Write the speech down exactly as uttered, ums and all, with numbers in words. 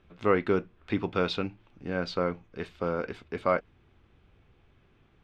very good people person. Yeah, so if uh, if if I